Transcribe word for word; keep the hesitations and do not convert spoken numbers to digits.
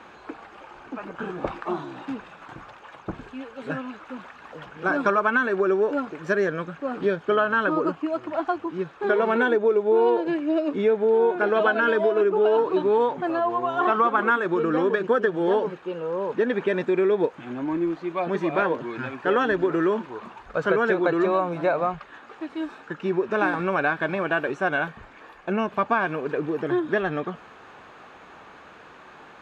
Lại kalau mana lagi buat lebu, serian lo kan? Iya, kalau mana lagi buat lebu? Iya, kalau mana lagi buat lebu? Iya bu, kalau mana lagi buat lebu, ibu? Kalau mana lagi buat dulu, bengkok tu bu. Jadi bikin itu dulu bu. Namanya musibah. Musibah bu. Kalau lagi buat dulu, kalau lagi buat dulu. Bijak bang. Kaki bu tu lah, anu ada, kan ni ada ada isan ada. Anu papa anu ada bu tu lah, biarlah anu kau.